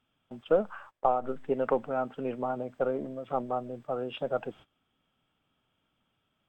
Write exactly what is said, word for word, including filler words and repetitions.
යන්ත්‍ර පාද තියෙන රෝබෝ යන්ත්‍ර නිර්මාණය කිරීම සම්බන්ධයෙන් පරීක්ෂණ කටයුතු